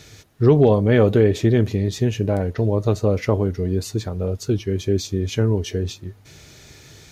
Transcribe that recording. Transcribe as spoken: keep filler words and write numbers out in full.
如果没有对习近平新时代中国特色社会主义思想的自觉学习深入学习，